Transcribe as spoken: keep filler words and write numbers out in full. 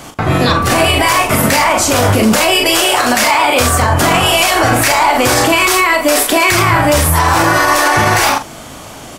No. Payback is bad chicken, baby. I'm the baddest. Stop playing with a savage. Can't have this, can't have this. Ah.